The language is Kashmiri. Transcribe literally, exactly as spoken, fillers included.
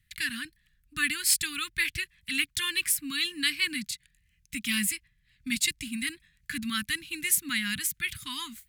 کران بڑیو سٹورو پیٹھ الیکٹرانکس مٔلۍ نہ ہینٕچ تکیاز مےٚ چھ تہنٛدٮ۪ن خدماتن ہٕنٛدس معیارس پٮ۪ٹھ خوف۔